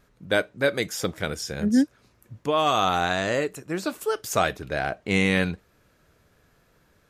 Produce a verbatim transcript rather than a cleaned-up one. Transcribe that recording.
That that makes some kind of sense. Mm-hmm. But there's a flip side to that. And